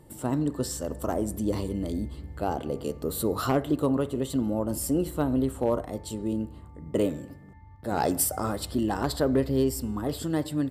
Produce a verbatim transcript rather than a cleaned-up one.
Family को surprise दिया है नई कार लेके। तो सो Hartley congratulation modern Singh family for achieving dream. Guys आज की लास्ट अपडेट है इस माइलस्टोन अचीवमेंट